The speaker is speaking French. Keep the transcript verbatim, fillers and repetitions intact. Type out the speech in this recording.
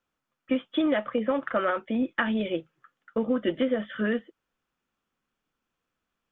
Custine la présente comme un pays arriéré, aux routes désastreuses